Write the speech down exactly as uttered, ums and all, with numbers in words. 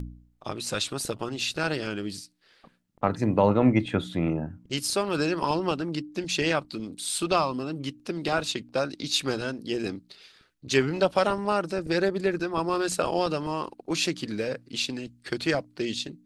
Abi saçma sapan işler yani biz. Kardeşim dalga mı geçiyorsun ya? Hiç sorma dedim, almadım gittim, şey yaptım. Su da almadım gittim, gerçekten içmeden yedim. Cebimde param vardı, verebilirdim ama mesela o adama o şekilde işini kötü yaptığı için